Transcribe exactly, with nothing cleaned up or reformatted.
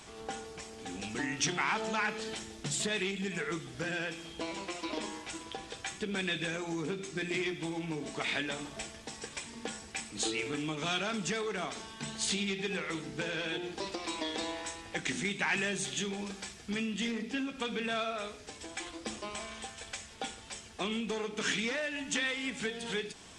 يوم الجمعة طلعت ساري للعباد تمنى ذاوهب بليبوم وكحلة نصيب المغارة مجاورة سيد العباد كفيت على سجون من جهة القبلة انظرت خيال جاي فتفت